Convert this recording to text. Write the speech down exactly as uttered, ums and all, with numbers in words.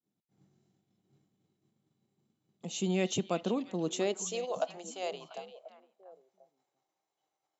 щенячий патруль получает силу от метеорита